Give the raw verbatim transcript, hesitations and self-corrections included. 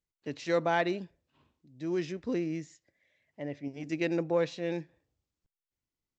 It's your body. Do as you please. And if you need to get an abortion,